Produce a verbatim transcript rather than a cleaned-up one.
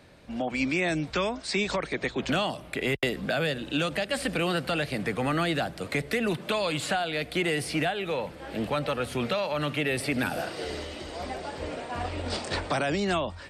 Movimiento. Sí, Jorge, te escucho. No, que, eh, a ver, lo que acá se pregunta toda la gente, como no hay datos, que esté Lustó y salga, ¿quiere decir algo en cuanto a resultado o no quiere decir nada? Para mí no.